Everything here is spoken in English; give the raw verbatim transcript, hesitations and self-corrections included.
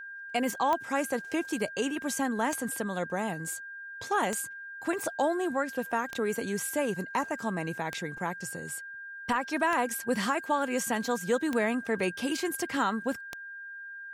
And is all priced at fifty to eighty percent less than similar brands. Plus, Quince only works with factories that use safe and ethical manufacturing practices. Pack your bags with high-quality essentials you'll be wearing for vacations to come with